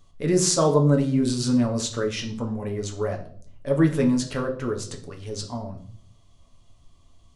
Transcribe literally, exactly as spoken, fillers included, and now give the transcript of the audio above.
It is seldom that he uses an illustration from what he has read. Everything is characteristically his own.